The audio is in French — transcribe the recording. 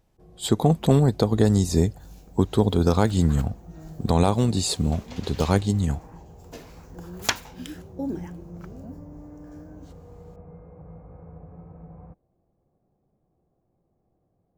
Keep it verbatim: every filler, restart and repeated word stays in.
Ce canton est organisé autour de Draguignan dans l'arrondissement de Draguignan.